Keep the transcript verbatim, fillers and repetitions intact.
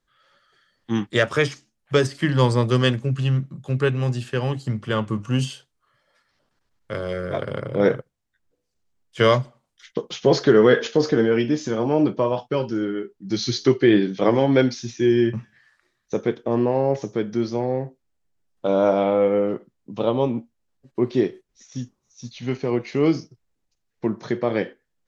Mm. Et après, je bascule dans un domaine compli- complètement différent qui me plaît un peu plus. Ah, Euh, ouais. Tu vois? Je je pense que le, ouais, je pense que la meilleure idée, c'est vraiment ne pas avoir peur de, de se stopper. Vraiment, même si c'est, ça peut être un an, ça peut être deux ans. Euh, vraiment, ok, si, si tu veux faire autre chose, faut le préparer.